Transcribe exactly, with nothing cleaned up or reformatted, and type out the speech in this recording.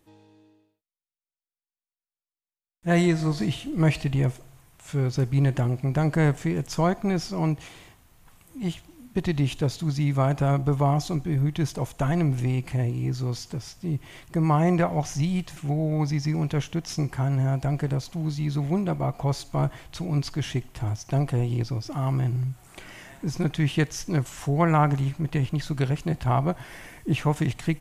Herr Jesus, ich möchte dir für Sabine danken. Danke für ihr Zeugnis und ich bitte dich, dass du sie weiter bewahrst und behütest auf deinem Weg, Herr Jesus, dass die Gemeinde auch sieht, wo sie sie unterstützen kann, Herr. Danke, dass du sie so wunderbar kostbar zu uns geschickt hast. Danke, Herr Jesus. Amen. Das ist natürlich jetzt eine Vorlage, die, mit der ich nicht so gerechnet habe. Ich hoffe, ich kriege